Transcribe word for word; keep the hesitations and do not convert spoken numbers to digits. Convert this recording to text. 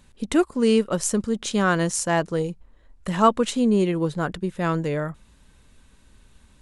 He took leave of Simplicianus sadly. The help which he needed was not to be found there.